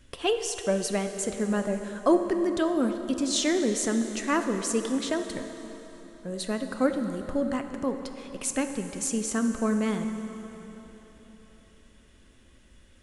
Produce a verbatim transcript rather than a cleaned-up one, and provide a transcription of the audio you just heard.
"Haste, Rose Red," said her mother. "Open the door. It is surely some traveler seeking shelter." Rose Red accordingly pulled back the bolt, expecting to see some poor man.